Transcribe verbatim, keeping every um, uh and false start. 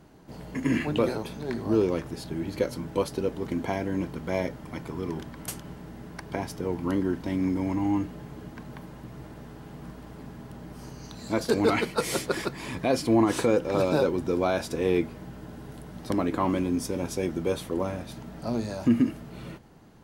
Where'd you go? There you are. I really like this dude. He's got some busted up looking pattern at the back, like a little pastel ringer thing going on. That's the one I. That's the one I cut. Uh, that was the last egg. Somebody commented and said I saved the best for last. Oh yeah.